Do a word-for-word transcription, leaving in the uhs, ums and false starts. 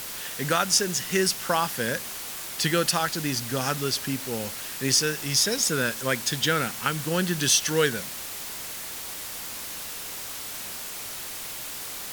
And God sends his prophet to go talk to these godless people. And he says, he says to them, like to Jonah, I'm going to destroy them.